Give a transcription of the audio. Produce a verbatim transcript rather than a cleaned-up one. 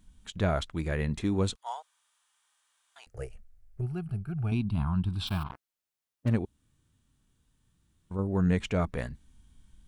dust we got into was all lightly. We lived a good way down to the south, and it was were mixed up in.